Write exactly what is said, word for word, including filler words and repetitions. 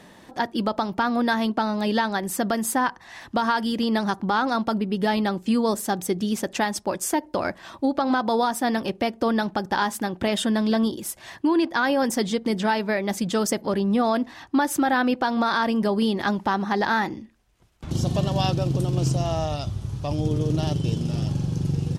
at iba pang pangunahing pangangailangan sa bansa. Bahagi rin ng hakbang ang pagbibigay ng fuel subsidy sa transport sector upang mabawasan ang epekto ng pagtaas ng presyo ng langis. Ngunit ayon sa jeepney driver na si Joseph Oriñon, mas marami pang maaaring gawin ang pamahalaan. Sa panawagan ko naman sa Pangulo natin na